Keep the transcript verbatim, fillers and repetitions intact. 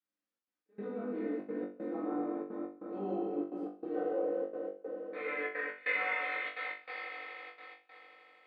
¿Qué tú prefieres? ¿Que te gusta más tu